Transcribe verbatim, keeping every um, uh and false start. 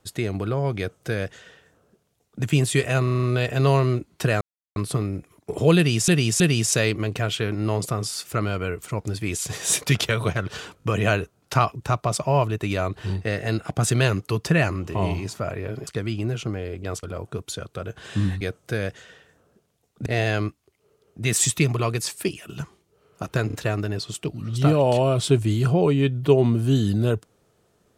Systembolaget. Det finns ju en enorm trend som håller i sig, i sig, i sig men kanske någonstans framöver förhoppningsvis, tycker jag själv, börjar ta, tappas av lite grann. Mm. En appassimento-trend ja. i, i Sverige. Ska viner som är ganska och uppsötade. Mm. Ett, eh, det är Systembolagets fel att den trenden är så stor och stark. Ja, alltså vi har ju de viner